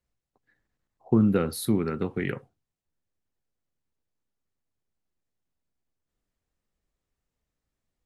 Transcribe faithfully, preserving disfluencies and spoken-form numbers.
荤的、素的都会有。